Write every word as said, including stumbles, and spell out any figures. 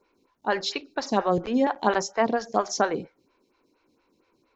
El xic passava el dia a les terres del Saler.